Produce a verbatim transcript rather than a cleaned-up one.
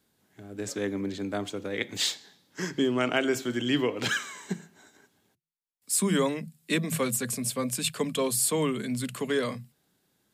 Ja, deswegen bin ich in Darmstadt eigentlich. Wir machen alles für die Liebe, oder? Soo-Young, ebenfalls sechsundzwanzig, kommt aus Seoul in Südkorea.